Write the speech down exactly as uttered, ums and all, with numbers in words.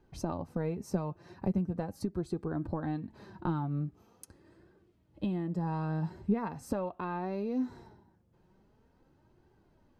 yourself, right? So I think that that's super, super important. Um, and uh, yeah, so I,